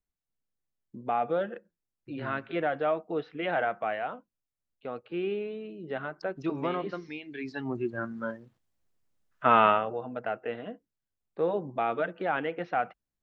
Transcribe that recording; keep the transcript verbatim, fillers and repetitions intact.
बाबर यहाँ हाँ, के राजाओं को इसलिए हरा पाया क्योंकि जहां तक जो वन मेरी ऑफ द स- मेन रीजन मुझे जानना है। हाँ वो हम बताते हैं। तो बाबर के आने के साथ